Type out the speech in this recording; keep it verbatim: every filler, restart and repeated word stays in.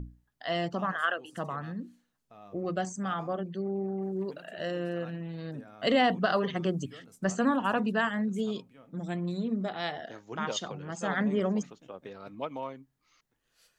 آه طبعا عربي طبعا. وبسمع برضو آم، راب بقى والحاجات دي. بس انا العربي بقى عندي مغنيين بقى Ja, بعشقهم. wundervoll. Das ist مثلا aber عندي رامي. wundervolles Schlusswort, Beran. Moin, moin.